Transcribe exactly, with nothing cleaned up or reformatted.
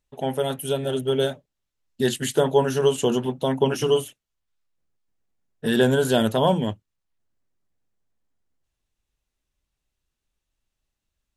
konferans düzenleriz böyle. Geçmişten konuşuruz, çocukluktan konuşuruz. Eğleniriz yani, tamam mı?